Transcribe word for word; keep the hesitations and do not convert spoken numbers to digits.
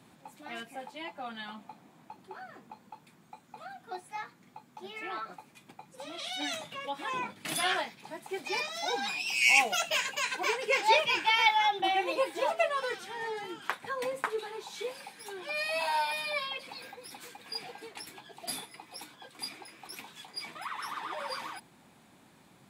Hey, let's let Jacko now. Come on. Come on, Costa. Get off. Well, honey, you got it. Let's get Jack. Oh, my. Oh. We're going to get Jack. We're going to get Jack another turn. Calista, you got to shake.